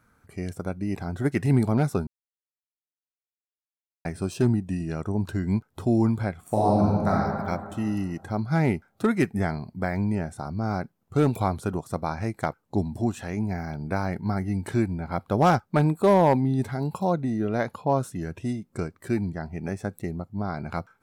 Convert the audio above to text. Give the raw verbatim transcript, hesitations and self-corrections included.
case study ทางธุรกิจที่มีความน่าสนใจโซเชียลมีเดียรวมถึงทูลแพลตฟอร์มต่างๆนะครับที่ทำให้ธุรกิจอย่างแบงค์เนี่ยสามารถเพิ่มความสะดวกสบายให้กับกลุ่มผู้ใช้งานได้มากยิ่งขึ้นนะครับแต่ว่ามันก็มีทั้งข้อดีและข้อเสียที่เกิดขึ้นอย่างเห็นได้ชัดเจนมากๆนะครับ